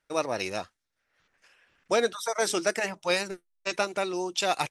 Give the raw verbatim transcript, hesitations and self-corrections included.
Qué barbaridad. Bueno, entonces resulta que después de tanta lucha,